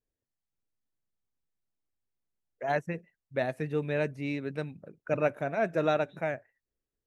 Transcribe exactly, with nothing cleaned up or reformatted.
ऐसे वैसे जो मेरा जी एकदम कर रखा है ना, जला रखा है,